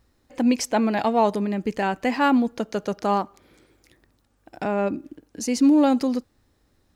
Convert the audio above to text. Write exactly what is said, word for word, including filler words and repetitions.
että miksi tämmöinen avautuminen pitää tehdä, mutta että, tota, ö, siis mulle on tultu